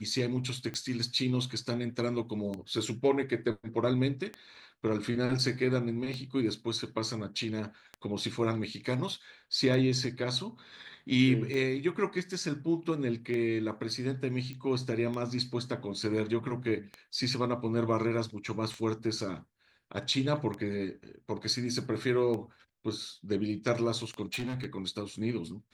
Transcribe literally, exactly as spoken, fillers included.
y sí hay muchos textiles chinos que están entrando como se supone que temporalmente, pero al final se quedan en México y después se pasan a China como si fueran mexicanos. Sí hay ese caso. Y sí. eh, yo creo que este es el punto en el que la presidenta de México estaría más dispuesta a conceder. Yo creo que sí se van a poner barreras mucho más fuertes a, a China, porque, porque sí dice, prefiero pues debilitar lazos con China que con Estados Unidos, ¿no?